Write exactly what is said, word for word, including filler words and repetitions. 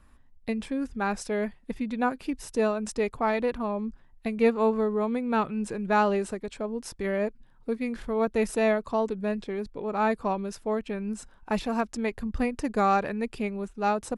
In truth, master, if you do not keep still and stay quiet at home, and give over roaming mountains and valleys like a troubled spirit, looking for what they say are called adventures, but what I call misfortunes, I shall have to make complaint to God and the king with loud supplications